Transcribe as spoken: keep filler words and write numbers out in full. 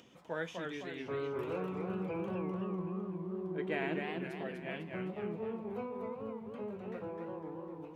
Of course, you do the again. Again, this part's one.